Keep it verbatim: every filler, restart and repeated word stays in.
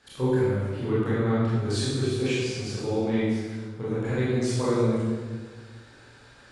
spoken of, he would bring around to the superstitiousness of old maids, where the petting and spoiling